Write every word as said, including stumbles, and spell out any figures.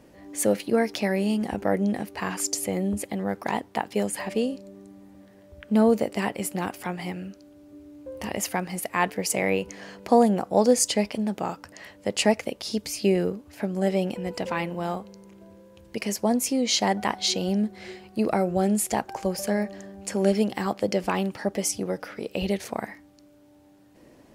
So if you are carrying a burden of past sins and regret that feels heavy, know that that is not from him. That is from his adversary, pulling the oldest trick in the book, the trick that keeps you from living in the divine will. Because once you shed that shame, you are one step closer to living out the divine purpose you were created for.